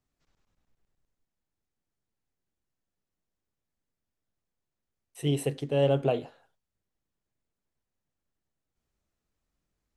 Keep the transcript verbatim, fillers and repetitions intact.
Sí, cerquita de la playa.